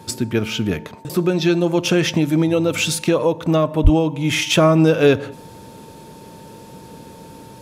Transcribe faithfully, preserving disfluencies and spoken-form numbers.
dwudziesty pierwszy wiek. Tu będzie nowocześnie wymienione wszystkie okna, podłogi, ściany.